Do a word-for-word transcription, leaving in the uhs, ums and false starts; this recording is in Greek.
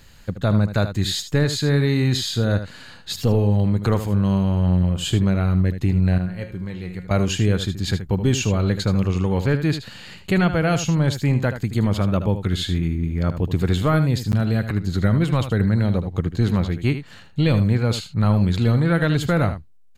επτά μετά τις τέσσερις. Στο μικρόφωνο σήμερα με την επιμέλεια και παρουσίαση της εκπομπής ο Αλέξανδρος Λογοθέτης, και να περάσουμε στην τακτική μας ανταπόκριση από τη Βρισβάνη. Στην άλλη άκρη της γραμμής μας περιμένει ο ανταποκριτής μας εκεί, Λεωνίδας Ναούμης. Λεωνίδα, καλησπέρα.